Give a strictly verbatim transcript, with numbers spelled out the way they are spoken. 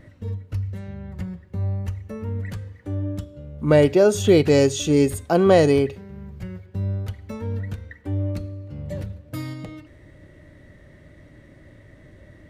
Marital status: she is unmarried.